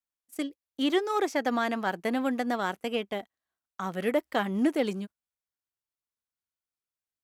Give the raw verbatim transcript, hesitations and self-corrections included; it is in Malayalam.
സിൽ ഇരുന്നൂറ് ശതമാനം വർദ്ധനവുണ്ടെന്ന വാർത്ത കേട്ട് അവരുടെ കണ്ണു തെളിഞ്ഞു.